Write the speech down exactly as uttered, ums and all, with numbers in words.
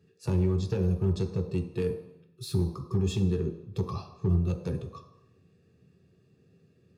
採用自体がなくなっちゃったって言ってすごく苦しんでるとか不安だったりとか